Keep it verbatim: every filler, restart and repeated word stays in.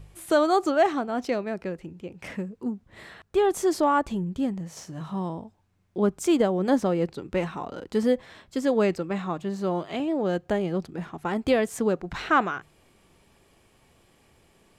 什么都准备好，然后结果没有给我停电，可恶。第二次说要停电的时候，我记得我那时候也准备好了，就是就是我也准备好，就是说，哎，我的灯也都准备好，反正第二次我也不怕嘛。